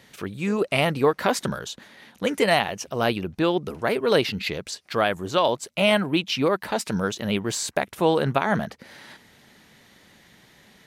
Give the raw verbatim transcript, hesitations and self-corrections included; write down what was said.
for you and your customers. LinkedIn ads allow you to build the right relationships, drive results, and reach your customers in a respectful environment.